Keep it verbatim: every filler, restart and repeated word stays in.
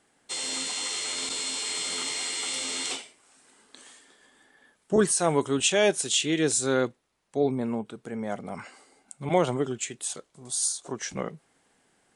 Пульт сам выключается через полминуты примерно. Можно выключить вручную.